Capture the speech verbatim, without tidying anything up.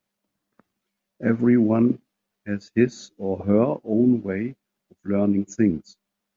Everyone has his or her own way of learning things.